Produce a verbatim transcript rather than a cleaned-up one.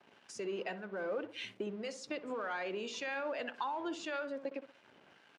City and the Road, the Misfit Variety Show, and all the shows at the